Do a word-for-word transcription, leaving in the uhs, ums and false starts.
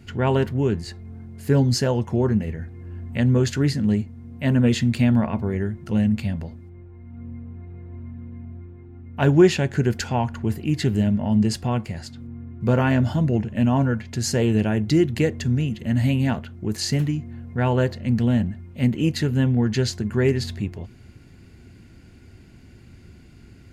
Rowlett Woods, film cell coordinator, and most recently, animation camera operator Glenn Campbell. I wish I could have talked with each of them on this podcast, but I am humbled and honored to say that I did get to meet and hang out with Cindy, Rowlett, and Glenn, and each of them were just the greatest people.